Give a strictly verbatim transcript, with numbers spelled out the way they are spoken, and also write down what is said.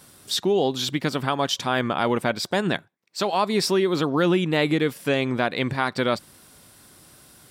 school just because of how much time I would have had to spend there. So obviously it was a really negative thing that impacted us.